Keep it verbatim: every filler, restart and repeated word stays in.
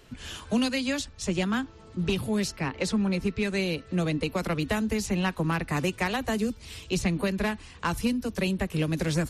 Uno de ellos se llama Vijuesca. Es un municipio de noventa y cuatro habitantes en la comarca de Calatayud y se encuentra a ciento treinta kilómetros de